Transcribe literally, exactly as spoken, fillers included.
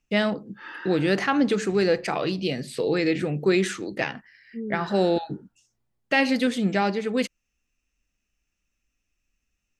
因为我觉得他们就是为了找一点所谓的这种归属感，嗯、然后但是就是你知道就是为